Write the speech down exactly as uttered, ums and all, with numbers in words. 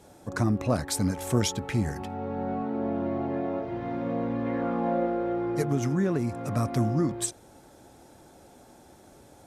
more complex than it first appeared. It was really about the roots